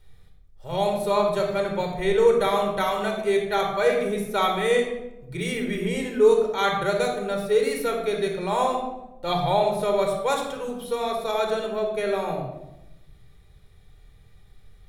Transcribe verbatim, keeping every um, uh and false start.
हमसभ जखन बफेलो डाउनटाउनक एकटा पैघ हिस्सामे गृहविहीन लोक आ ड्रगक नशेड़ी सभकेँ देखलहुँ तऽ हमसभ स्पष्ट रूपसँ असहज अनुभव कयलहुँ।